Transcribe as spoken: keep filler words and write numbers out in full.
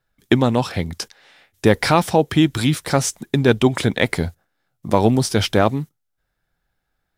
immer noch hängt. Der K V P-Briefkasten in der dunklen Ecke. Warum muss der sterben?